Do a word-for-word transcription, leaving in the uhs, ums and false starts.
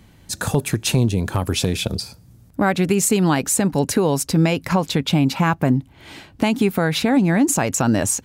It's culture-changing conversations. Roger, these seem like simple tools to make culture change happen. Thank you for sharing your insights on this.